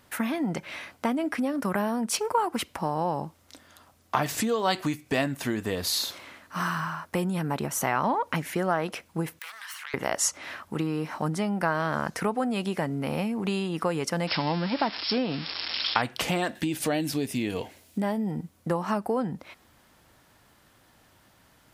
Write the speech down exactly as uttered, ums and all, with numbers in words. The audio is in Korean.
Friend, 나는 그냥 너랑 친구하고 싶어. I feel like we've been through this. 아, 벤이 한 말이었어요. I feel like we've been through this. 우리 언젠가 들어본 얘기 같네. 우리 이거 예전에 경험을 해봤지? I can't be friends with you. 난 너하곤